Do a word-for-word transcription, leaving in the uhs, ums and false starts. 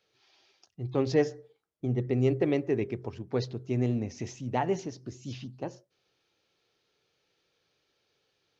Entonces, independientemente de que, por supuesto, tienen necesidades específicas,